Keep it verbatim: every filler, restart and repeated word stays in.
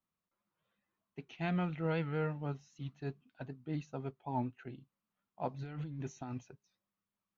The camel-driver was seated at the base of a palm tree, observing the sunset.